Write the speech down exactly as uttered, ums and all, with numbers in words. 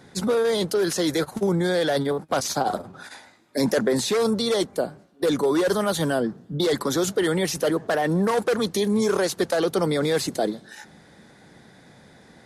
El mismo evento del seis de junio del año pasado. La intervención directa del Gobierno Nacional vía el Consejo Superior Universitario para no permitir ni respetar la autonomía universitaria.